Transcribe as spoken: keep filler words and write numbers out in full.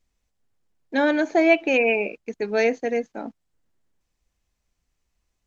No, no sabía que, que se podía hacer eso.